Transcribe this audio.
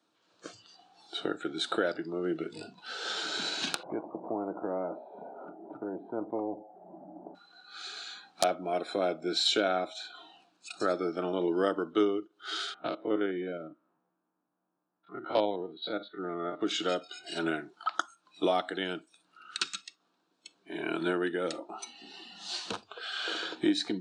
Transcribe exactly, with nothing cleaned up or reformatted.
Sorry for this crappy movie, but it gets the point across. It's very simple. I've modified this shaft. Rather than a little rubber boot, I put a, uh, a collar with a set screw on it. I push it up and then lock it in. And there we go. These can